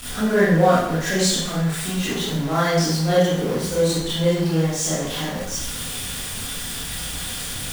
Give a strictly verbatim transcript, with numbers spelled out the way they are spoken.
Hunger and want were traced upon her features in lines as legible as those of timidity and ascetic habits.